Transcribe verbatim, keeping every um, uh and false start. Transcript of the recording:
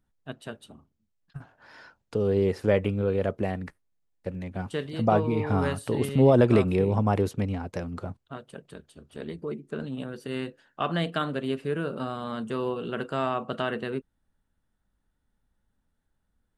अच्छा अच्छा। तो ये वेडिंग वगैरह प्लान करने का। चलिए तो बाकी हाँ, तो वैसे उसमें वो अलग लेंगे, काफ़ी। वो हमारे उसमें नहीं आता है उनका। अच्छा अच्छा अच्छा, चलिए कोई दिक्कत नहीं है वैसे। आप ना एक काम करिए फिर, अ, जो लड़का आप बता रहे थे अभी